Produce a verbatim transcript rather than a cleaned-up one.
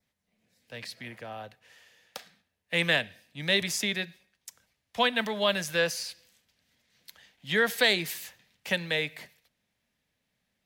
Thanks be to God. Amen. You may be seated. Point number one is this. Your faith can make